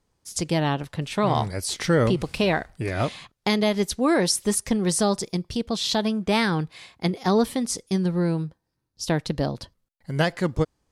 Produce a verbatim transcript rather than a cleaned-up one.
to get out of control. Mm, that's true. People care. Yeah. And at its worst, this can result in people shutting down and elephants in the room start to build. And that could put